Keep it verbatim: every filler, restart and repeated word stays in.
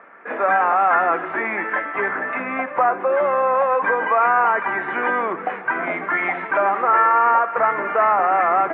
Σάξι και χτύπα το κοβάκι σου, η πίστα να τραντάξει.